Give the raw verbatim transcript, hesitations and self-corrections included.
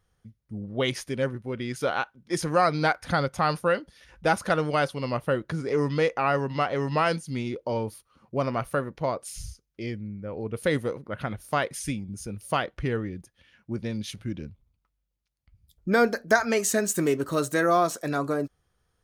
wasting everybody. So uh, it's around that kind of time frame. That's kind of why it's one of my favorite, because it rem- I remi- it reminds me of one of my favorite parts in, or the favorite like kind of fight scenes and fight period within Shippuden. No, th- that makes sense to me, because there are, and I'll go into